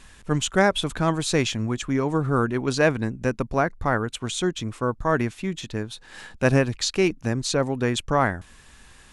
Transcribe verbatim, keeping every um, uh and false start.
From scraps of conversation which we overheard, it was evident that the black pirates were searching for a party of fugitives that had escaped them several days prior.